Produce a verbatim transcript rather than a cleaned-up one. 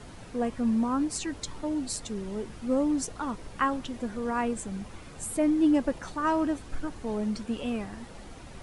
Like a monster toadstool, it rose up out of the horizon, sending up a cloud of purple into the air.